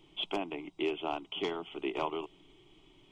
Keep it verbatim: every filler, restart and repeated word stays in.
spending is on care for the elderly